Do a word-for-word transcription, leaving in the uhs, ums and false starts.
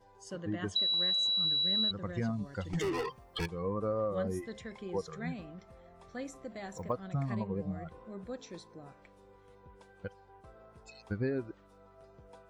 So the basket rests on the rim of the reservoir to drain. Once the turkey is drained, place the basket on a cutting board or butcher's block.